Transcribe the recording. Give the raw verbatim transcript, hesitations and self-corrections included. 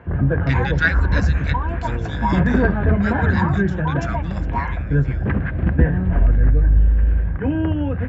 If the driver doesn't get confirmed, I would have gone through the trouble of boarding with you.